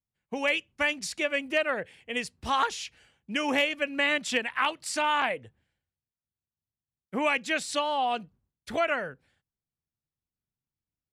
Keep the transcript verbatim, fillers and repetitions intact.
who ate Thanksgiving dinner in his posh New Haven mansion outside, who I just saw on Twitter